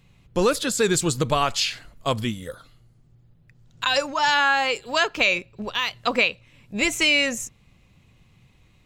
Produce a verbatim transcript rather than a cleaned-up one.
But let's just say this was the botch of the year. Uh, uh, well, okay. Uh, okay. This is...